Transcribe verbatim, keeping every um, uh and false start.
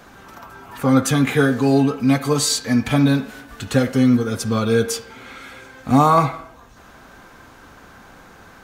Found a ten karat gold necklace and pendant detecting, but that's about it. Uh,